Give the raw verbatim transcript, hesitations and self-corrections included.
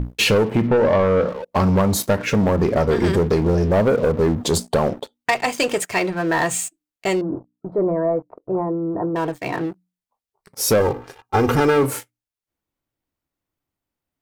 show people are on one spectrum or the other. Mm-hmm. Either they really love it or they just don't. I, I think it's kind of a mess and generic, and I'm not a fan. So I'm kind of